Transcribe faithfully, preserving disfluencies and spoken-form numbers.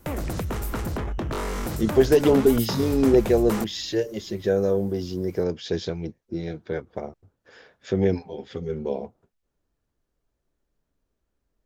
E depois dei-lhe um beijinho naquela bochecha, que já dava um beijinho naquela bochecha há muito tempo. Epá. Foi mesmo bom, foi mesmo bom.